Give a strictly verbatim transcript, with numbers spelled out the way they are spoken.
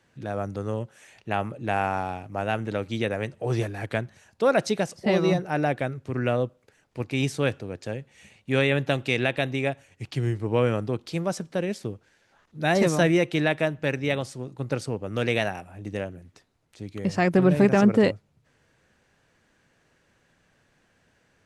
la abandonó. La, la Madame de la Hoquilla también odia a Lacan. Todas las chicas sí, odian a Lacan, por un lado, porque hizo esto, ¿cachai? Y obviamente, aunque Lacan diga, es que mi papá me mandó, ¿quién va a aceptar eso? Nadie sí, sabía que Lacan perdía con su, contra su papá, no le ganaba, literalmente. Así que, exacto, perfectamente.